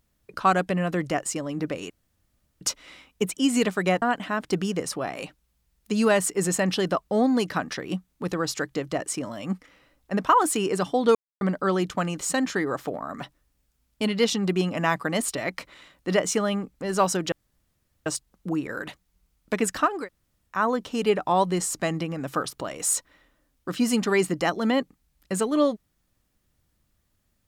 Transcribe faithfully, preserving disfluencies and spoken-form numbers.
caught up in another debt ceiling debate. It's easy to forget it does not have to be this way. The U S is essentially the only country with a restrictive debt ceiling, and the policy is a holdover from an early twentieth century reform. In addition to being anachronistic, the debt ceiling is also just, just weird because Congress allocated all this spending in the first place. Refusing to raise the debt limit is a little